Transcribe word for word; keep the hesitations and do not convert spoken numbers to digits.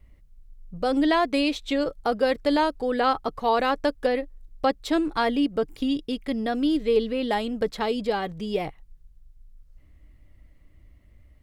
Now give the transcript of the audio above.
बंगलादेश च अगरतला कोला अखौरा तक्कर पच्छम आह्‌ली बक्खी इक नमीं रेलवे लाइन बछाई जा'रदी ऐ।